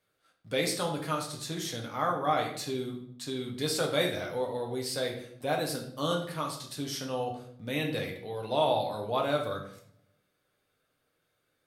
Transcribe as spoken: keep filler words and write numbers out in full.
Based on the Constitution, our right to, to disobey that, or, or we say that is an unconstitutional mandate or law or whatever,